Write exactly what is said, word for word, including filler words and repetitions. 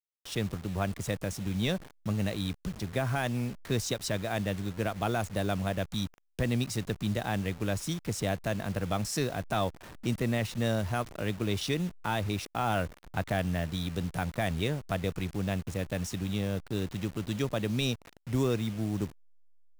Pertubuhan Kesihatan Sedunia mengenai pencegahan, kesiapsiagaan dan juga gerak balas dalam menghadapi pandemik serta pindaan regulasi kesihatan antarabangsa atau International Health Regulation I H R akan dibentangkan ya pada Perhimpunan Kesihatan Sedunia ke tujuh puluh tujuh pada Mei dua ribu dua puluh.